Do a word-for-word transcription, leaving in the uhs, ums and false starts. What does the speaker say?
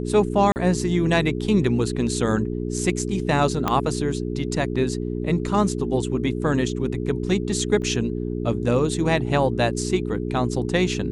So far as the United Kingdom was concerned, sixty thousand officers, detectives, and constables would be furnished with a complete description of those who had held that secret consultation.